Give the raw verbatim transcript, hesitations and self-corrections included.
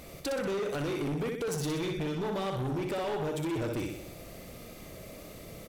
Day અને Invictus જેવી ફિલ્મોમાં ભૂમિકાઓ ભજવી હતી.